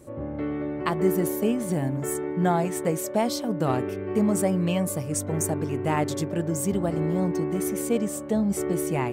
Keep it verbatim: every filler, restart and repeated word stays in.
Há dezesseis anos, nós da Special Doc temos a imensa responsabilidade de produzir o alimento desses seres tão especiais.